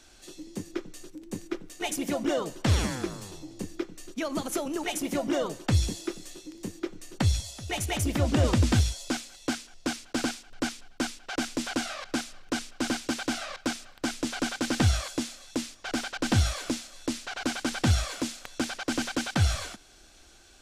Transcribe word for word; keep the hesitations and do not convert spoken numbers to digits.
Makes me feel blue. Your love is so new, makes me feel blue. Makes, makes me feel blue.